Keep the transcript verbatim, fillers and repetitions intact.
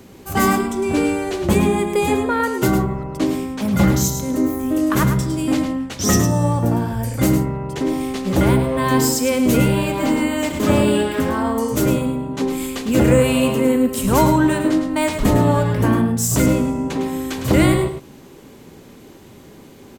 Kjólum með pokann sinn.